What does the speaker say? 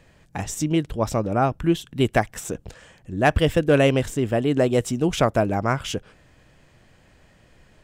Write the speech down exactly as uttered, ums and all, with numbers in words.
à six mille trois cents dollars plus les taxes. La préfète de la M R C Vallée de la Gatineau, Chantal Lamarche,